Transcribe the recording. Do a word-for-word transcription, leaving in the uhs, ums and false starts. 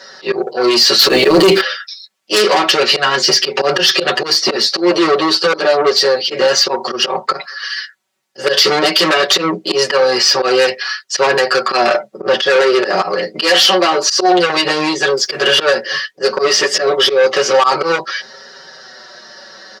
u Isusu i Judi i očeo finansijske podrške, napustio je studije, odustao od revolucionarnih ideja svog kružoka. Znači, na neki način izdao je svoje, svoje nekakva načela i ideale. Gershom sumnja u ideju izraelske države za koju se celog života zalagao